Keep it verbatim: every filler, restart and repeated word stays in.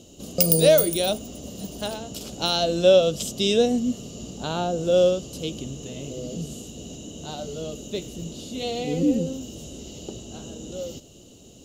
There we go. I love stealing. I love taking things. I love fixing shells.